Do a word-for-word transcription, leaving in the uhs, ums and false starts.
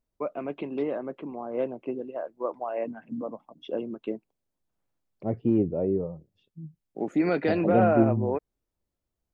أماكن ليا أماكن معينة كده، ليها أجواء معينة أحب أروحها، مش أي مكان. اكيد ايوه. وفي مكان الحاجات دي بقى بقول